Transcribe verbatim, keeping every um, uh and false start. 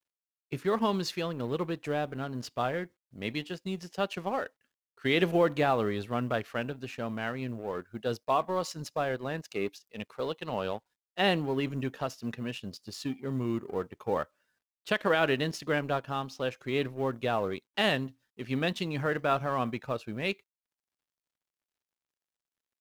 If your home is feeling a little bit drab and uninspired, maybe it just needs a touch of art. Creative Ward Gallery is run by friend of the show, Marion Ward, who does Bob Ross-inspired landscapes in acrylic and oil, and will even do custom commissions to suit your mood or decor. Check her out at Instagram.com slash Creative Ward Gallery. And if you mention you heard about her on Because We Make,